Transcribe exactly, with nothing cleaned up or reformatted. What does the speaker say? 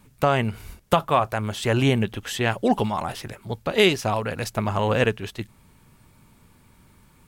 osittain takaa tämmöisiä liennytyksiä ulkomaalaisille, mutta ei saudeille. Sitä mä haluan erityisesti